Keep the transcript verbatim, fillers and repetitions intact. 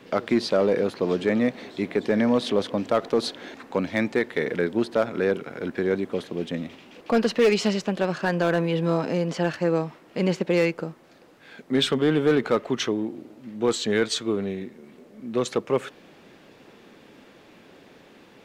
Aquí sale el Slobođenje y que tenemos los contactos con gente que les gusta leer el periódico Slobođenje. ¿Cuántos periodistas están trabajando ahora mismo en Sarajevo, en este periódico? Mi smo bili velika kuća u Bosni i Hercegovini, dosta profit.